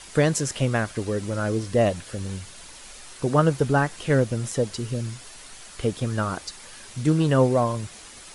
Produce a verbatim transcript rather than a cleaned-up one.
Francis came afterward when I was dead for me. But one of the black cherubim said to him, Take him not, do me no wrong.